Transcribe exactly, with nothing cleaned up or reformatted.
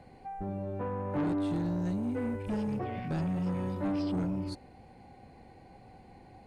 Would you leave it back?